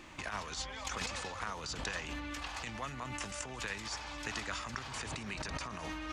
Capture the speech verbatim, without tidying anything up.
hours, twenty-four hours a day. In one month and four days, they dig a one hundred fifty meter tunnel